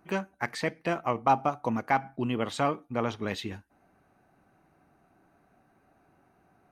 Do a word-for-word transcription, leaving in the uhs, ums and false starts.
accepta el Papa com a cap universal de l'Església.